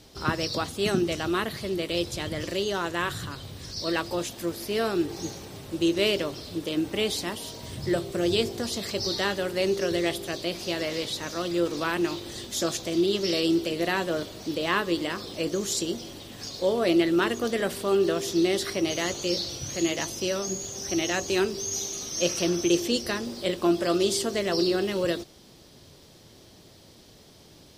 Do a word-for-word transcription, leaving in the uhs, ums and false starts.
adecuación de la margen derecha del río Adaja o la construcción vivero de empresas, los proyectos ejecutados dentro de la Estrategia de Desarrollo Urbano Sostenible e Integrado de Ávila, EDUSI, o en el marco de los fondos Next Generation, Generation ejemplifican el compromiso de la Unión Europea